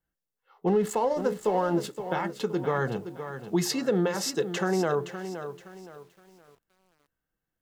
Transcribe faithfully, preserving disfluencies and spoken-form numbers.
When we follow when the, we thorns follow the thorns back to the garden, to the garden we see the mess that turning our